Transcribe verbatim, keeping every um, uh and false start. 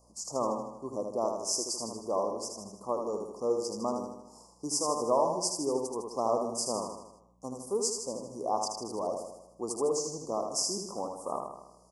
To Tone, who had got the six hundred dollars and a cartload of clothes and money, he saw that all his fields were plowed and sown, and the first thing he asked his wife was where she had got the seed corn from.